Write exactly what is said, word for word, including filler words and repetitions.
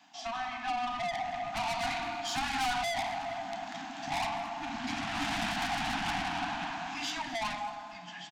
Shine on more. Darling, shine on more. What? Is your wife interested?